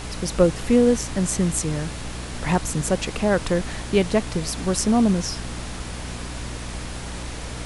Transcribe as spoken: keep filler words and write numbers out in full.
It was both fearless and sincere. Perhaps in such a character the adjectives were synonymous.